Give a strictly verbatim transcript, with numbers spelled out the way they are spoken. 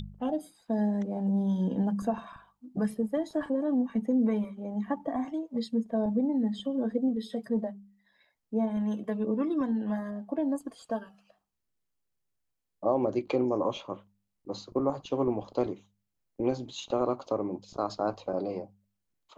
عارف آه، يعني انك صح، بس ازاي اشرح ان انا محيطين بيا؟ يعني حتى اهلي مش مستوعبين ان الشغل واخدني بالشكل ده. يعني ده بيقولوا لي من ما كل الناس بتشتغل. اه، ما دي الكلمة الأشهر. بس كل واحد شغله مختلف. الناس بتشتغل أكتر من تسع ساعات فعليا،